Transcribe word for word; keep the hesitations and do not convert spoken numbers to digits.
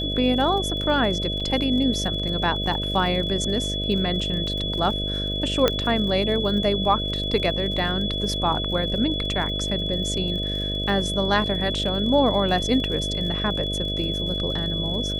Be at all surprised if Teddy knew something about that fire business, he mentioned to Bluff a short time later when they walked together down to the spot where the mink tracks had been seen, as the latter had shown more or less interest in the habits of these little animals.